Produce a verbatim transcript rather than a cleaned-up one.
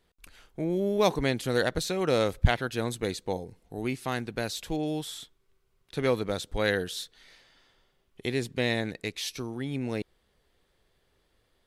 Welcome into another episode of Patrick Jones Baseball, where we find the best tools to build the best players. It has been extremely